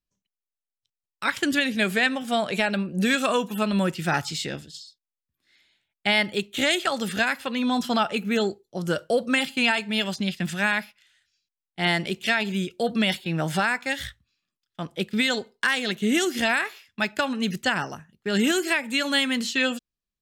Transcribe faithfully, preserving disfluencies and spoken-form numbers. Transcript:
achtentwintig november van, gaan de deuren open van de motivatieservice. En ik kreeg al de vraag van iemand van, nou, ik wil, of de opmerking eigenlijk meer, was niet echt een vraag. En ik krijg die opmerking wel vaker. Van, ik wil eigenlijk heel graag, maar ik kan het niet betalen. Ik wil heel graag deelnemen in de service,